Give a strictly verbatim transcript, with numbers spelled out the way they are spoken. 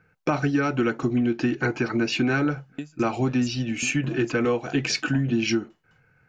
Paria de la communauté internationale, la Rhodésie du Sud est alors exclue des Jeux.